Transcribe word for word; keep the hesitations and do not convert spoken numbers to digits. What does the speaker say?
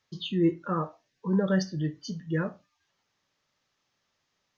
Situé à au nord-est de Tibga.